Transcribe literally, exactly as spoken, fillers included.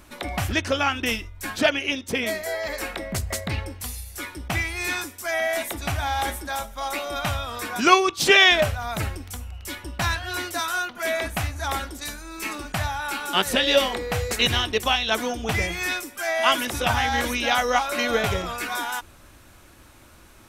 Little Andy, Jemmy Inting. Lucci. I tell you, in on the boiler room with them. I'm in Sahari, we are rock the reggae.